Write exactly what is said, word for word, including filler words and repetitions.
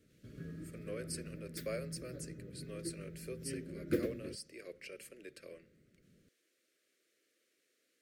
Von neunzehnhundertzweiundzwanzig bis neunzehnhundertvierzig war Kaunas die Hauptstadt von Litauen.